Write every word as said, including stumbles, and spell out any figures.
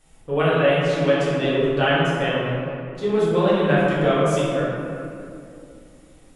But when at length she went to live with Diamond's family, Jim was willing enough to go and see her.